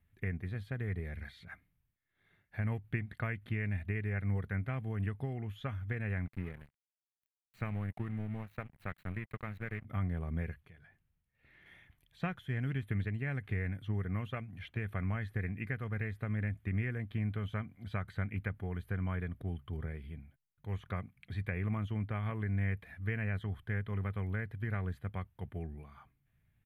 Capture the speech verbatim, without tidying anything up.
entisessä D D R:ssä. Hän oppi kaikkien D D R-nuorten tavoin jo koulussa venäjän kielen, samoin kuin muun muassa Saksan liittokansleri Angela Merkel. Saksojen yhdistymisen jälkeen suurin osa Stefan Meisterin ikätovereista menetti mielenkiintonsa Saksan itäpuolisten maiden kulttuureihin, koska sitä ilmansuuntaa hallinneet Venäjä-suhteet olivat olleet virallista pakkopullaa.